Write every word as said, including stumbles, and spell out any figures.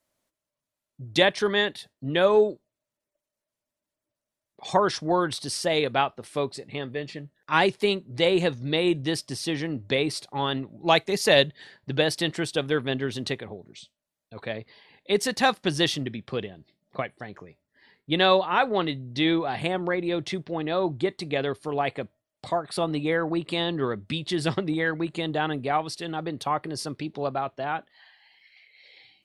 detriment, no harsh words to say about the folks at Hamvention. I think they have made this decision based on, like they said, the best interest of their vendors and ticket holders. Okay. It's a tough position to be put in, quite frankly. You know, I wanted to do a Ham Radio two point oh get together for like a Parks on the Air weekend or a Beaches on the Air weekend down in Galveston. I've been talking to some people about that.